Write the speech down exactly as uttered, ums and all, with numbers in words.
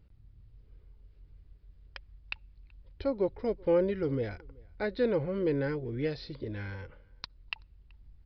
Togo Kropon ne Lomé agye ne ho mena wɔ wiase nyinaa.